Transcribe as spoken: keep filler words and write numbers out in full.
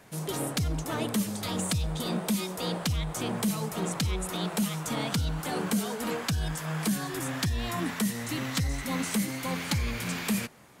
Be stumped right a second that they've got to go. These bats, they've got to hit the road. It comes down to just one simple fact.